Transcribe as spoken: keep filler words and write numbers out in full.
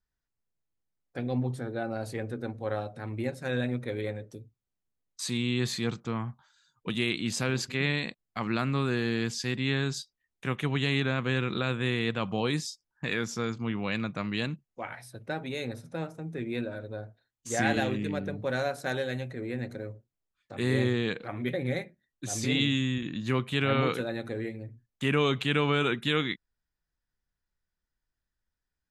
Tengo muchas ganas de la siguiente temporada. También sale el año que viene, tú. Sí, es cierto. Oye, ¿y sabes Ujú. qué? Hablando de series, creo que voy a ir a ver la de The Boys. Esa es muy buena también. Guau, eso está bien, eso está bastante bien, la verdad. Ya la última Sí. temporada sale el año que viene, creo. También, Eh, también, ¿eh? También. sí, yo Hay quiero, mucho el año que viene. quiero, quiero ver, quiero